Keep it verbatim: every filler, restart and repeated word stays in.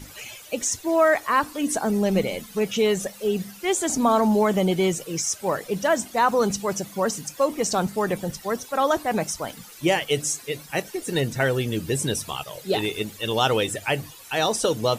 Explore Athletes Unlimited, which is a business model more than it is a sport. It does dabble in sports, of course. It's focused on four different sports, but I'll let them explain. Yeah, it's. It, I think it's an entirely new business model. Yeah. In, in, in a lot of ways. I I also love